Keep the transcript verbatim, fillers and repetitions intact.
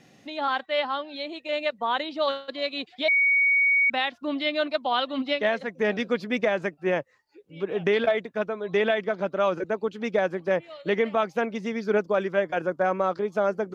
नहीं हारते, हम यही कहेंगे बारिश हो जाएगी, ये बैट्स घूम जाएंगे, उनके बॉल घूम जाएंगे। कह सकते हैं जी, कुछ भी कह सकते हैं, डे लाइट खत्म, डे लाइट का खतरा हो सकता है, कुछ भी कह सकते हैं, लेकिन पाकिस्तान किसी भी सूरत क्वालिफाई कर सकता है। हम आखिरी सांस तक